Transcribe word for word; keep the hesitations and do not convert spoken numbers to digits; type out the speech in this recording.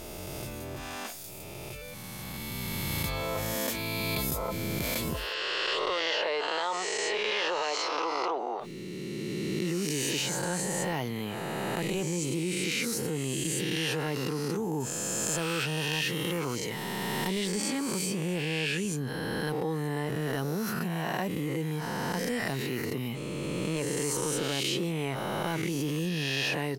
Мешает нам переживать друг другу. Люди существа социальные. Потребность делиться чувствами и переживать друг другу заложена в нашей природе. А между тем повседневная жизнь наполнена недомолвками, обидами, а то и конфликтами. Некоторые способы общения по определению мешают